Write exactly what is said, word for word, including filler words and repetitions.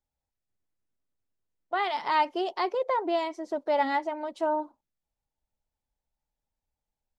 Bueno, aquí, aquí también se supieran hace mucho.